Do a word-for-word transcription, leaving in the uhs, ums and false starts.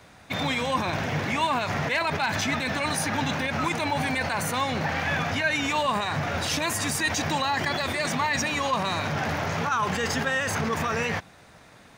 Com o Johan, Johan, bela partida, entrou no segundo tempo, muita movimentação. E aí, Johan, chance de ser titular cada vez mais, hein, Johan? Ah, o objetivo é esse, como eu falei.